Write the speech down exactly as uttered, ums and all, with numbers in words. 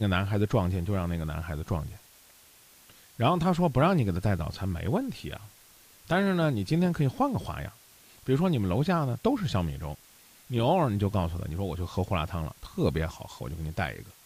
那个男孩子撞见就让那个男孩子撞见。然后他说不让你给他带早餐没问题啊，但是呢你今天可以换个花样，比如说你们楼下呢都是小米粥，你偶尔你就告诉他，你说我去喝胡辣汤了，特别好喝，我就给你带一个。